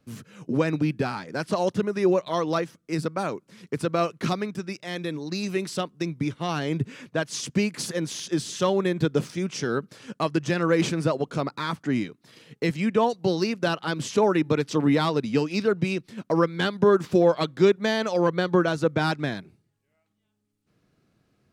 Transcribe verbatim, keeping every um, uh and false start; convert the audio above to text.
when we die. That's ultimately what our life is about. It's about coming to the end and leaving something behind that speaks and is sown into the future of the generations that will come after you. If you don't believe that, I'm sorry, but it's a reality. You'll either be remembered for a good man or remembered as a bad man.